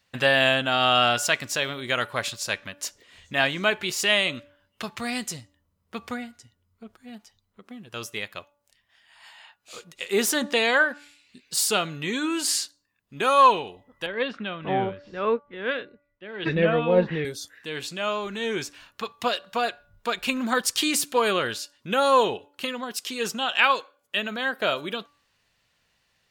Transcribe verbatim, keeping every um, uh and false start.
And then uh, second segment, we got our question segment. Now, you might be saying, but Brandon, but Brandon, but Brandon, but Brandon. That was the echo. Isn't there some news? No, there is no news. Oh, no, good. There is. There never no, was news. There's no news. But but but but Kingdom Hearts Key spoilers. No, Kingdom Hearts Key is not out in America. We don't.